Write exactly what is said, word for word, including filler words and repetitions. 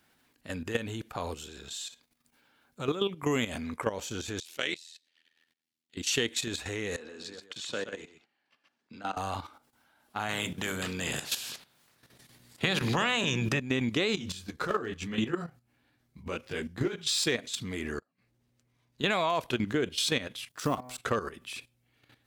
and then he pauses. A little grin crosses his face. He shakes his head as if to say, "Nah, I ain't doing this." His brain didn't engage the courage meter, but the good sense meter. You know, often good sense trumps courage.